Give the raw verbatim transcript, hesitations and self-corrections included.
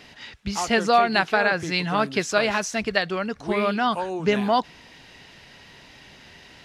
بیست هزار نفر از اینها کسایی هستن که در دوران کرونا به ما